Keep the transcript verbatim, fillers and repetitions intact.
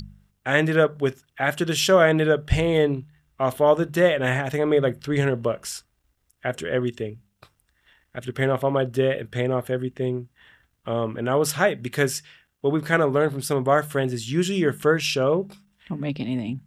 I ended up with, after the show, I ended up paying off all the debt, and I, I think I made like three hundred bucks after everything. After paying off all my debt and paying off everything. Um, and I was hyped because what we've kind of learned from some of our friends is usually your first show. Don't make anything.